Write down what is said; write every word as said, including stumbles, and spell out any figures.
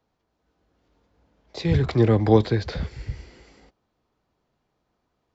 телик не работает